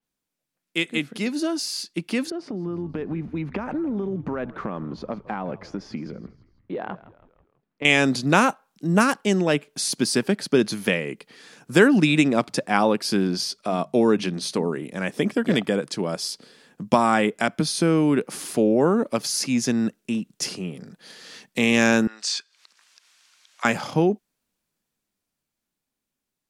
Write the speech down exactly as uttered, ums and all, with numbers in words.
It, it gives us it gives us a little bit. We've we've gotten a little breadcrumbs of Alex this season. Yeah, and not not in like specifics, but it's vague. They're leading up to Alex's uh, origin story, and I think they're going to yeah. get it to us by episode four of season eighteen. And I hope